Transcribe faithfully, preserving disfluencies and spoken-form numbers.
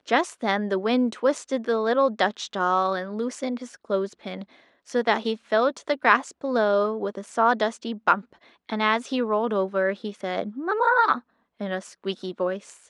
Just then the wind twisted the little Dutch doll and loosened his clothespin, so that he fell to the grass below with a sawdusty bump, and as he rolled over he said, "Mama!" in a squeaky voice.